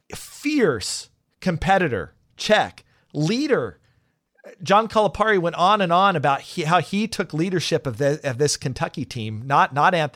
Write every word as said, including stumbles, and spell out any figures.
fierce competitor, check. Leader, John Calipari went on and on about he, how he took leadership of, the, of this Kentucky team, not not Anthony.